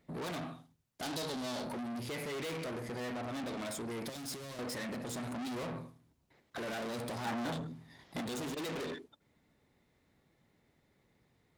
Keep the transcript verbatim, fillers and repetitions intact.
Bueno, tanto como, como mi jefe directo, el jefe de departamento, como la subdirectora han sido excelentes personas conmigo a lo largo de estos años. Entonces yo le, pre-